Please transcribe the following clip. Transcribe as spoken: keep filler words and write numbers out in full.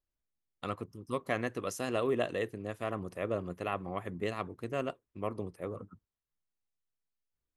انا كنت متوقع انها تبقى سهله قوي، لا لقيت انها فعلا متعبه لما تلعب مع واحد بيلعب وكده، لا برضه متعبه.